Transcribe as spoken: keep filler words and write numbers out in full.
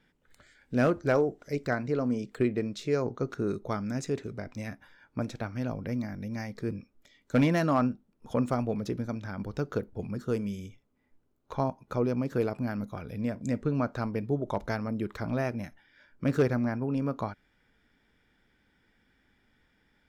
แล้วแล้วไอ้การที่เรามี credential ก็คือความน่าเชื่อถือแบบนี้มันจะทำให้เราได้งานได้ง่ายขึ้นคราวนี้แน่นอนคนฟังผมมันจะเป็นคำถามบอกถ้าเกิดผมไม่เคยมีข้อเขาเรียกไม่เคยรับงานมาก่อนเลยเนี่ยเนี่ยเพิ่งมาทำเป็นผู้ประกอบการวันหยุดครั้งแรกเนี่ยไม่เคยทำงานพวกนี้มาก่อน